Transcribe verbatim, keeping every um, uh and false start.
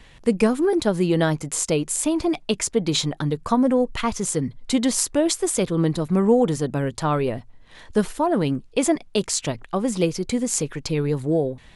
The government of the United States sent an expedition under Commodore Patterson to disperse the settlement of marauders at Barataria. The following is an extract of his letter to the Secretary of War.